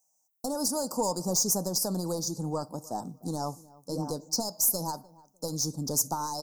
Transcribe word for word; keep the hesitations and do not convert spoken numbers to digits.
And it was really cool because she said there's so many ways you can work with them. You know, they can give tips, they have things you can just buy.